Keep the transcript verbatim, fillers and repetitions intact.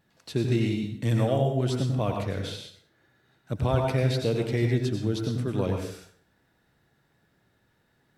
to the In All Wisdom podcast, a podcast dedicated to wisdom for life.